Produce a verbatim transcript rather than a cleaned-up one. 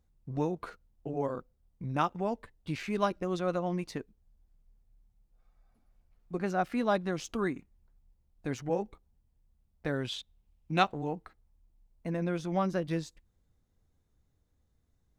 woke or not woke? Do you feel like those are the only two? Because I feel like there's three. There's woke, there's not woke, and then there's the ones that just